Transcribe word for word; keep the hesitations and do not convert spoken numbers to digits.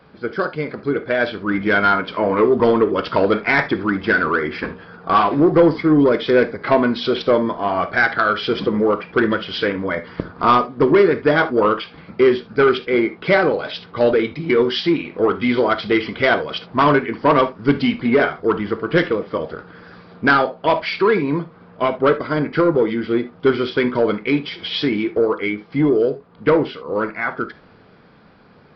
If the truck can't complete a passive regen on its own, it will go into what's called an active regeneration. Uh, we'll go through, like say, like the Cummins system, uh, PACCAR system works pretty much the same way. Uh, the way that that works is there's a catalyst called a D O C, or diesel oxidation catalyst, mounted in front of the D P F, or diesel particulate filter. Now, upstream, up right behind the turbo usually, there's this thing called an H C, or a fuel doser, or an after